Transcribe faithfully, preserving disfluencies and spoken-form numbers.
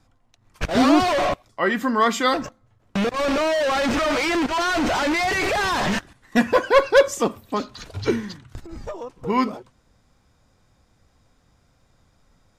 Hello? Are you from Russia? No, no, I'm from England, America! So fun. Who?